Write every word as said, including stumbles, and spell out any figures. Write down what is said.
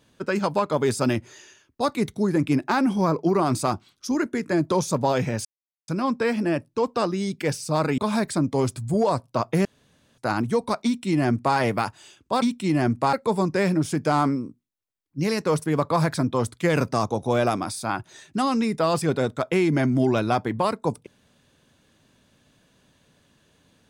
tätä ihan vakavissa, niin pakit kuitenkin N H L-uransa suurin piirtein tuossa vaiheessa. Ne on tehneet tota liikesarja kahdeksantoista vuotta etään, joka ikinen päivä. Ikinen päivä. Barkov on tehnyt sitä neljätoista kahdeksantoista kertaa koko elämässään. Nämä on niitä asioita, jotka ei mene mulle läpi. Barkov